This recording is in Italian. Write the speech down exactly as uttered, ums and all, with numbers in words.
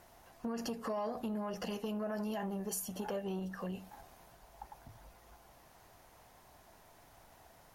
Molti call, inoltre, vengono ogni anno investiti dai veicoli.